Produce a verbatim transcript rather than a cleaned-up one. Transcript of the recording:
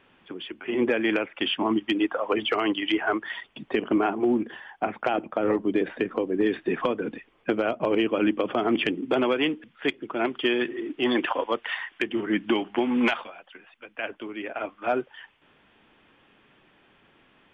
باشه. به این دلیل است که شما می‌بینید آقای جهانگیری هم که طبق معمول از قبل قرار بوده استعفا بده استعفا داده و آقای قالیباف همچنین. بنابراین فکر می‌کنم که این انتخابات به دوره دوم نخواهد رسید و در دوره اول